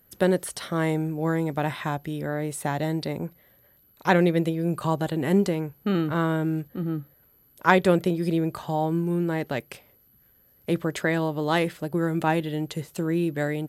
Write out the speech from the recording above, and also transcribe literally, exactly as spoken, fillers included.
spend its time worrying about a happy or a sad ending. I don't even think you can call that an ending. Hmm. Um, mm-hmm. I don't think you can even call Moonlight like a portrayal of a life. Like, we were invited into three very